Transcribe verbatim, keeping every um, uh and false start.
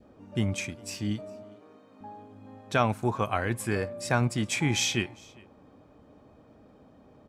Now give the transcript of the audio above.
并娶妻。丈夫和儿子相继去世。